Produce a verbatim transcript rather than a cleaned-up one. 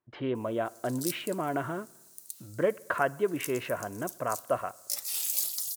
ध्ये मया अन्विष्यमाणः ब्रेड् खाद्यविशेषः न प्राप्तः।